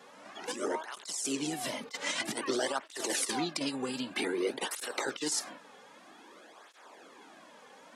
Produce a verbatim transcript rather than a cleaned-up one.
You're about to see the event that led up to the three-day waiting period for the purchase